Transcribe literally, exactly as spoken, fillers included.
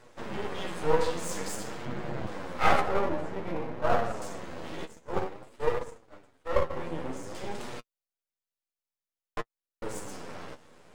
E forty sixty. After receiving Christ, his own first and following his